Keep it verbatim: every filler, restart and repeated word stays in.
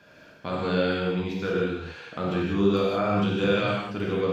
pan minister Andrzej Duda, Andrzej Duda, którego